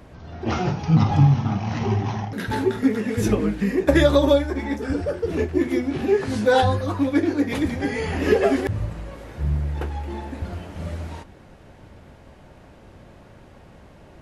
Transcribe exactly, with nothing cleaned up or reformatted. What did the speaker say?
Sorry. Ay, ako ba ito? Nagdakot ako ba ito?